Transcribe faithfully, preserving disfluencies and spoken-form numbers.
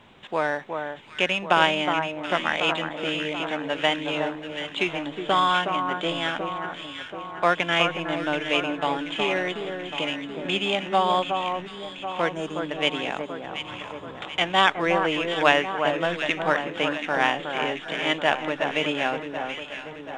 for getting buy-in from our agency and from the venue, choosing a song and the dance, organizing and motivating volunteers, getting media involved, coordinating the video. And that really was the most important thing for us, is to end up with a video